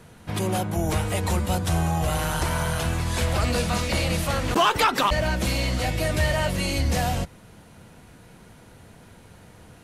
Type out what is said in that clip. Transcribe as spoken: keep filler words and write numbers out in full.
Tu la bua è colpa tua. Quando i bambini fanno che meraviglia, che meraviglia.